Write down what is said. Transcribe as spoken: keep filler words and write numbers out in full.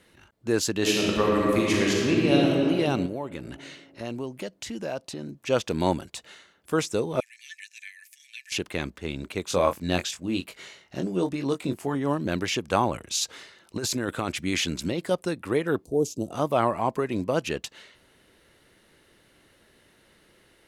This edition of the program features comedian Leanne Morgan, and we'll get to that in just a moment. First, though, a reminder that our full membership campaign kicks off next week, and we'll be looking for your membership dollars. Listener contributions make up the greater portion of our operating budget.